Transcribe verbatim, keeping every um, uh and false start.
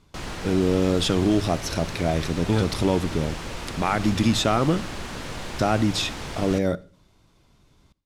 uh, zijn rol gaat, gaat krijgen. Dat, ja. dat geloof ik wel. Maar die drie samen, Tadic, Haller